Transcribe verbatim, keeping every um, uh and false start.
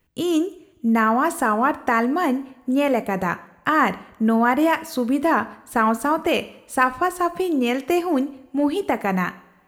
ᱤᱧ ᱱᱟᱶᱟ ᱥᱟᱣᱟᱨ ᱛᱟᱞᱢᱟᱧ ᱧᱮᱞ ᱟᱠᱟᱫᱟ ᱟᱨ ᱱᱚᱶᱟ ᱨᱮᱭᱟᱜ ᱥᱩᱵᱤᱫᱷᱟ ᱥᱟᱶ ᱥᱟᱶᱛᱮ ᱥᱟᱯᱷᱟ ᱥᱟᱹᱯᱷᱤ ᱧᱮᱞᱛᱮ ᱦᱚᱸᱧ ᱢᱩᱦᱤᱛ ᱟᱠᱟᱱᱟ ᱾